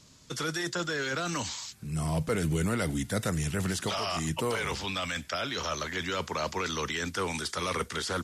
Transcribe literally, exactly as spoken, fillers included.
Tres días de verano. No, pero es bueno, el agüita también refresca un ah, poquito. Pero fundamental, y ojalá que llueva por allá por el oriente, donde está la represa del